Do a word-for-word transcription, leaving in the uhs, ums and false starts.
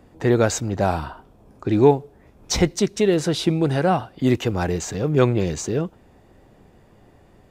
데려갔습니다. 그리고 채찍질해서 신문해라 이렇게 말했어요. 명령했어요.